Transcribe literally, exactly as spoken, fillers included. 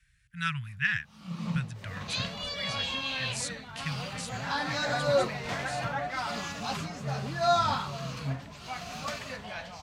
And not only that, but the dark side of poison and so kill the small creatures which they use.